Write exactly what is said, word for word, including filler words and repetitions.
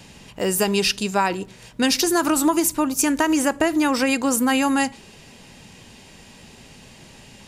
zamieszkiwali. Mężczyzna w rozmowie z policjantami zapewniał, że jego znajomy